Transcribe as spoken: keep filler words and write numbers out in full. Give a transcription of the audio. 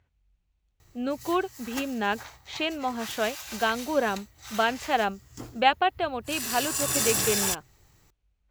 নূপুর, ভীমনাগ, সেন মহাশয়, গাঙ্গুরাম, বাঞ্ছারাম, ব্যাপারটা মোটেই ভালো চোখে দেখবেন না।